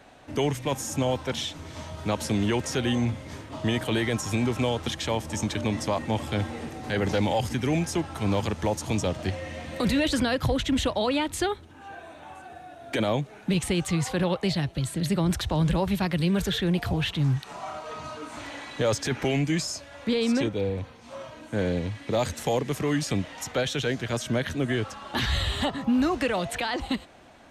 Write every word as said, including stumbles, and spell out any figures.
Dorfplatz in Natersch, neben dem Jotzelin. Meine Kollegen haben es nicht auf Natersch geschafft, die sind sich noch um zwei machen. Haben wir dann acht den Umzug und nachher Platzkonzerte. Und du hast das neue Kostüm schon angezogen? Genau. Wie sieht es aus? Verraten ist etwas. Wir sind ganz gespannt. Ravi Fäger immer so schöne Kostüme. Ja, es sieht bunt aus. Wie immer. Es sieht, äh, äh, recht farbenfroh aus. Und das Beste ist eigentlich, es schmeckt noch gut. Nur gerade, gell?